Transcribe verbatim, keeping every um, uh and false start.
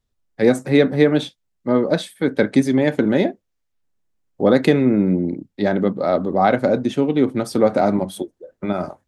هي هي هي مش ما ببقاش في تركيزي مية في المية، ولكن يعني ببقى ببقى عارف أدي شغلي وفي نفس الوقت قاعد مبسوط. يعني أنا